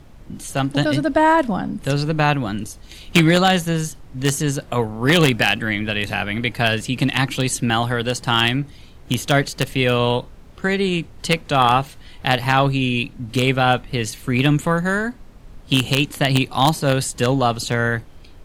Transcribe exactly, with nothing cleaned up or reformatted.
something. But those are the bad ones. Those are the bad ones. He realizes this is a really bad dream that he's having because he can actually smell her this time. He starts to feel pretty ticked off at how he gave up his freedom for her. He hates that he also still loves her.